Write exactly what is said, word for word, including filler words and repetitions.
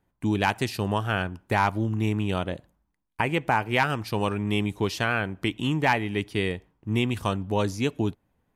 دولت شما هم دووم نمیاره. اگه بقیه هم شما رو نمیکشن به این دلیله که نمیخوان بازی قدرت